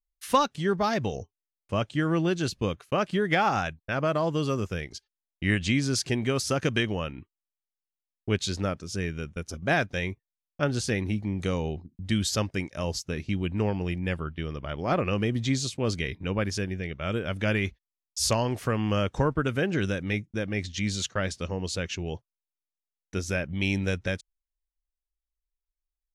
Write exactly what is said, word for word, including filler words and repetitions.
Fuck your Bible. Fuck your religious book. Fuck your God. How about all those other things? Your Jesus can go suck a big one. Which is not to say that that's a bad thing. I'm just saying he can go do something else that he would normally never do in the Bible. I don't know. Maybe Jesus was gay. Nobody said anything about it. I've got a song from uh, Corporate Avenger that make that makes Jesus Christ a homosexual. Does that mean that that's